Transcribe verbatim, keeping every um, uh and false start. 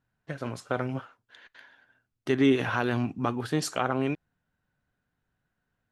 Ya sama sekarang mah. Jadi hal yang bagusnya sekarang ini